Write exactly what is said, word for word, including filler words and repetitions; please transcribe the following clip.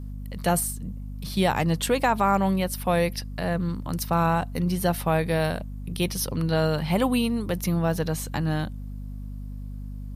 dass hier eine Triggerwarnung jetzt folgt. Ähm, und zwar in dieser Folge geht es um Halloween, beziehungsweise dass eine